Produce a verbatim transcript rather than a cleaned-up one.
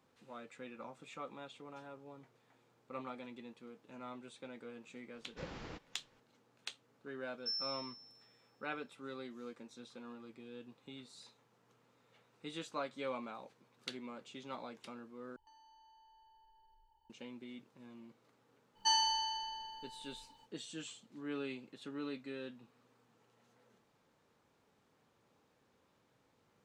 why I traded off a Shockmaster when I had one, but I'm not going to get into it, and I'm just going to go ahead and show you guys the deck. Three Rabbit. Um, Rabbit's really, really consistent and really good. He's, he's just like, yo, I'm out, pretty much. He's not like Thunderbird, Chain Beat, and it's just, it's just really, it's a really good